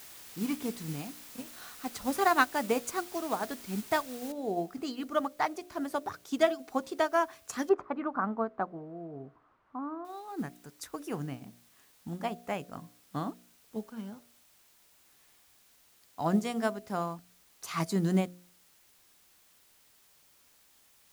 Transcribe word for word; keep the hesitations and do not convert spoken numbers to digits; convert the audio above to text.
이렇게 두네. 아, 저 사람 아까 내 창고로 와도 된다고. 근데 일부러 막 딴짓하면서 막 기다리고 버티다가 자기 자리로 간 거였다고. 아, 나 또 촉이 오네. 뭔가 있다 이거. 어? 뭐가요? 언젠가부터 자주 눈에